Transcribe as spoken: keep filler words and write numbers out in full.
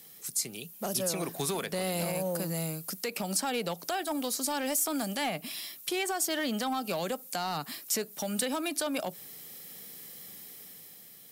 부친이 맞아요. 이 친구를 고소를 했거든요. 네, 그, 네. 그때 경찰이 넉 달 정도 수사를 했었는데 피해 사실을 인정하기 어렵다. 즉 범죄 혐의점이 없